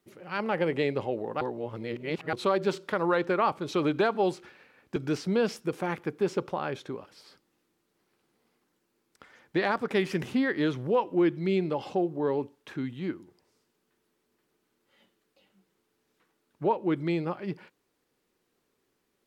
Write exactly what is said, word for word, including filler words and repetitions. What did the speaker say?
I'm not going to gain the whole world. So I just kind of write that off. And so the devil's to dismiss the fact that this applies to us. The application here is, what would mean the whole world to you? What would mean...